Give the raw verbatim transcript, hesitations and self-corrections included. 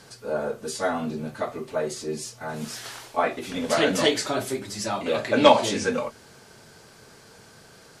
uh, the sound in a couple of places, and I, if you think about it, it takes kind of frequencies out. Yeah, a notch is a notch.